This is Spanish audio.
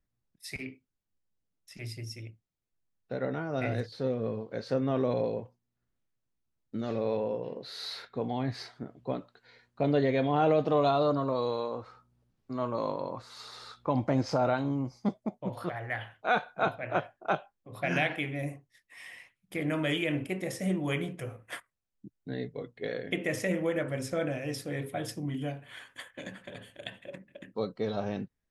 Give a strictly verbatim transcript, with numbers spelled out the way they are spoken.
Sí, sí, sí, sí. Pero nada, Eh, eso, eso no lo, no los, ¿cómo es? Cuando, cuando lleguemos al otro lado, no los, no los compensarán. ojalá, ojalá, ojalá que, me, que no me digan, ¿qué te haces el buenito? Sí, ¿Qué porque, te haces el buena persona? Eso es falsa humildad. porque la gente